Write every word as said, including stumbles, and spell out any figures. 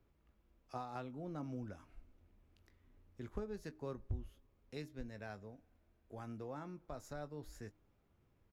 a alguna mula. El jueves de Corpus es venerado cuando han pasado